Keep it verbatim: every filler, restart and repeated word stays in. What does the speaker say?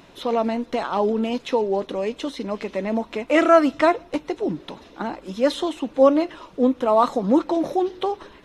solamente a un hecho u otro hecho, sino que tenemos que erradicar este punto, ¿ah? Y eso supone un trabajo muy conjunto